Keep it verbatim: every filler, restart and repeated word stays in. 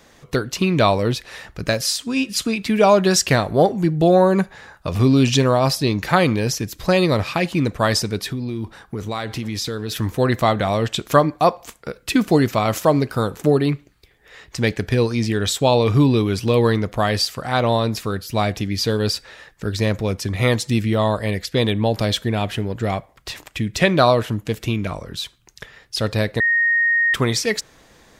thirteen dollars, but that sweet, sweet two dollars discount won't be born of Hulu's generosity and kindness. It's planning on hiking the price of its Hulu with live T V service from forty-five dollars to, from up to forty-five dollars from the current forty dollars. To make the pill easier to swallow, Hulu is lowering the price for add-ons for its live T V service. For example, its enhanced D V R and expanded multi-screen option will drop t- to ten dollars from fifteen dollars. Start to heck twenty-six.